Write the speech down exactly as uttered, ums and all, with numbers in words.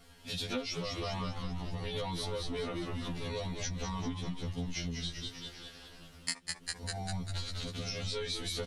Видите, да, что она поменялась размером, главное, чтобы там вытянуто получилось. Вот, тут уже в зависимости от